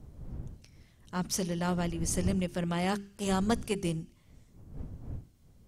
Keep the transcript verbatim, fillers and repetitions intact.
आप सल्लल्लाहु अलैहि वसल्लम ने फरमाया, क़यामत के दिन